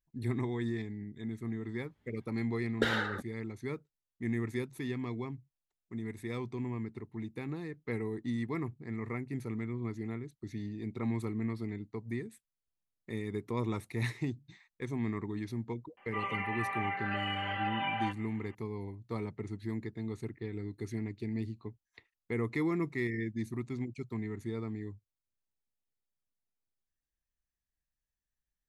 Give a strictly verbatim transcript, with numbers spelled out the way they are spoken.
Yo no voy en, en esa universidad, pero también voy en una universidad de la ciudad. Mi universidad se llama U A M, Universidad Autónoma Metropolitana, eh, pero, y bueno, en los rankings al menos nacionales, pues sí entramos al menos en el top diez eh, de todas las que hay. Eso me enorgullece un poco, pero tampoco es como que me vislumbre todo, toda la percepción que tengo acerca de la educación aquí en México. Pero qué bueno que disfrutes mucho tu universidad, amigo.